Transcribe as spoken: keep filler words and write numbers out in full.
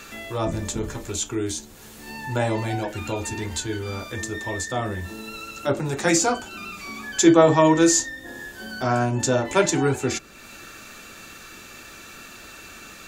rather than to a couple of screws may or may not be bolted into, uh, into the polystyrene. Open the case up, two bow holders and uh, plenty of room for a